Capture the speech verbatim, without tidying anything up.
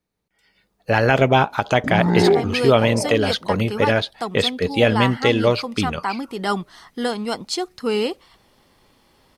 La larva ataca exclusivamente las coníferas, especialmente los pinos.